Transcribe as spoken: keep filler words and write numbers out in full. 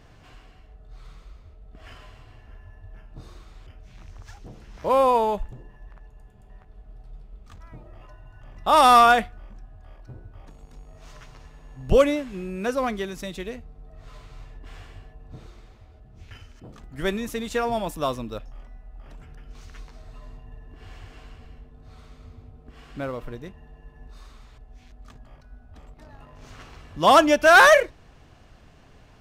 Oh! Hi! Bonnie, ne zaman geldin sen içeri? Güvenliğin seni içeri almaması lazımdı. Merhaba Freddy. Lan yeter!